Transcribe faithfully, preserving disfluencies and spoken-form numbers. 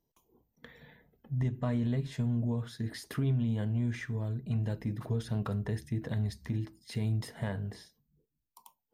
The by-election was extremely unusual in that it was uncontested and still changed hands.